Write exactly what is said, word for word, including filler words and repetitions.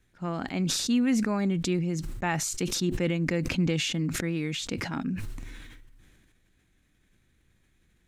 Cool. And he was going to do his best to keep it in good condition for years to come.